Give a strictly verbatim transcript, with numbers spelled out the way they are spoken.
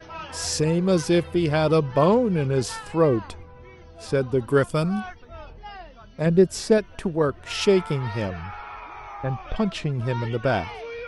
"Same as if he had a bone in his throat," said the griffin, and it set to work shaking him and punching him in the back.